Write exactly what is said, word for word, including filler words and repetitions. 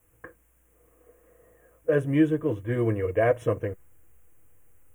As musicals do when you adapt something